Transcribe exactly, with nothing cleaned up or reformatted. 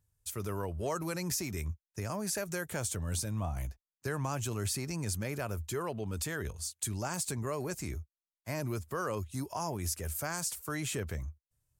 For their award-winning seating, they always have their customers in mind. Their modular seating is made out of durable materials to last and grow with you. And with Burrow, you always get fast, free shipping.